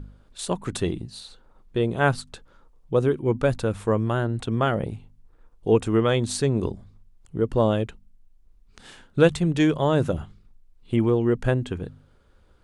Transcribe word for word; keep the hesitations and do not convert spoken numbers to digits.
Socrates, being asked whether it were better for a man to marry or to remain single, replied, "Let him do either, he will repent of it."